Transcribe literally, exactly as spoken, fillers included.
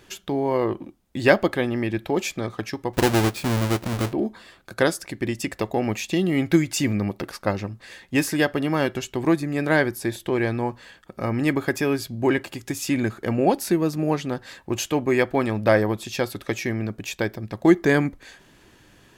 что я, по крайней мере, точно хочу попробовать именно в этом году как раз-таки перейти к такому чтению интуитивному, так скажем. Если я понимаю то, что вроде мне нравится история, но э, мне бы хотелось более каких-то сильных эмоций, возможно, вот чтобы я понял, да, я вот сейчас вот хочу именно почитать там такой темп,